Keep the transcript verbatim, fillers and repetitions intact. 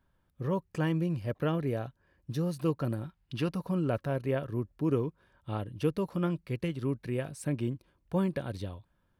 Rock climbing ᱦᱮᱯᱨᱟᱣ ᱨᱮᱭᱟᱜ ᱡᱚᱥ ᱫᱚ ᱠᱟᱱᱟ ᱡᱚᱛᱚᱠᱷᱚᱱ ᱞᱟᱛᱟᱨ ᱨᱮᱭᱟᱜ ᱨᱩᱴ ᱯᱩᱨᱟᱹᱣ ᱟᱨ ᱡᱚᱛᱚ ᱠᱷᱚᱱᱟᱜ ᱠᱮᱴᱮᱡ ᱨᱩᱴ ᱨᱮᱭᱟᱜ ᱥᱟᱹᱜᱤᱧ ᱯᱚᱭᱮᱱᱴ ᱟᱨᱡᱟᱣ ᱾